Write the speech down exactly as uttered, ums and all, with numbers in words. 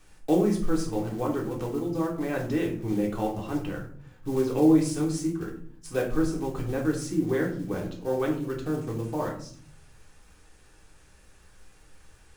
Always Percival had wondered what the little dark man did whom they called the Hunter, who was always so secret, so that Percival could never see where he went or when he returned from the forest.